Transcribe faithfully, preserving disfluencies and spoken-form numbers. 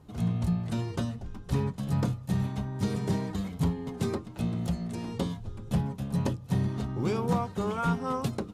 We'll walk around